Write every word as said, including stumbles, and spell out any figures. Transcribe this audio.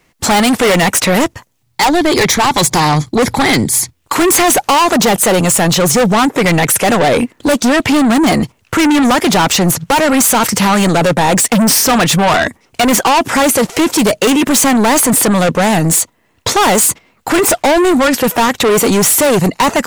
Planning for your next trip? Elevate your travel style with Quince. Quince has all the jet-setting essentials you'll want for your next getaway, like European linen, premium luggage options, buttery soft Italian leather bags, and so much more. And is all priced at fifty to eighty percent less than similar brands. Plus, Quince only works with factories that use safe and ethical